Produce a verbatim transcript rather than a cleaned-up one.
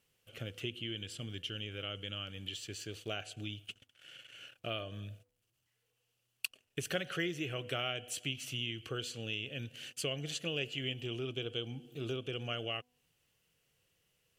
kind of take you into some of the journey that I've been on in just this, this last week. Um, it's kind of crazy how God speaks to you personally. And so I'm just going to let you into a little bit about a little bit of my walk.